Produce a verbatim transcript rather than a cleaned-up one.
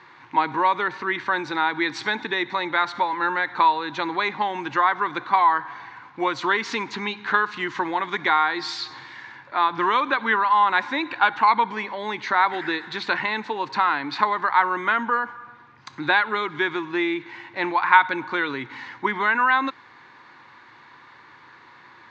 My brother, three friends, and I, we had spent the day playing basketball at Merrimack College. On the way home, the driver of the car was racing to meet curfew from one of the guys. Uh, the road that we were on, I think I probably only traveled it just a handful of times. However, I remember that road vividly and what happened clearly. We went around the